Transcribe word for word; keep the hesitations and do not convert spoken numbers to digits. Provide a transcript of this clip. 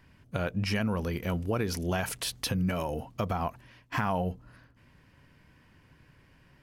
uh, generally, and what is left to know about how